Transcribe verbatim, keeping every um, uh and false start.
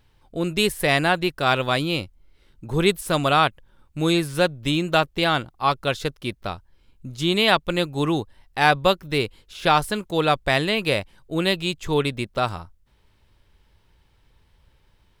उं'दी सैना दी कारवाइयें घुरिद सम्राट मुइज़ अद-दीन दा ध्यान आकर्शत कीता, जि'नें अपने गुरु ऐबक दे शासन कोला पैह्‌लें गै उ'नें गी छोड़ी दित्ता हा।